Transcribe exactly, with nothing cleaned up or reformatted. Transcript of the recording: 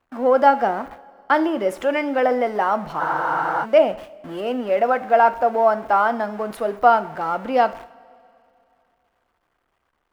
ಹೋದಾಗ ಅಲ್ಲಿ ರೆಸ್ಟೋರೆಂಟ್ಗಳಲ್ಲೆಲ್ಲ ಭಾದೆ ಏನು ಎಡವಟ್ಗಳಾಗ್ತವೋ ಅಂತ ನಂಗೊಂದು ಸ್ವಲ್ಪ ಗಾಬರಿ ಆಗ್